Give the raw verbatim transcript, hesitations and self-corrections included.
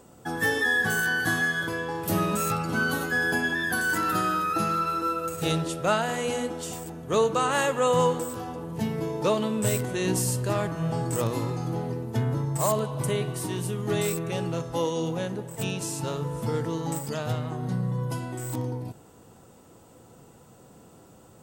Inch by inch, row by row, gonna make this garden grow. All it takes is a rake and a hoe and a piece of fertile ground.